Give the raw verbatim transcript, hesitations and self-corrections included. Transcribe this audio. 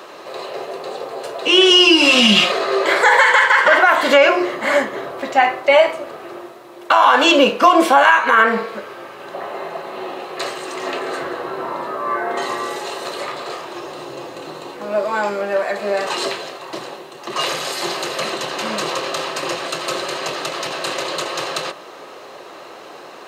Eee! What do I have to do? Protect it. Oh, I need me gun for that, man. Look around with it everywhere.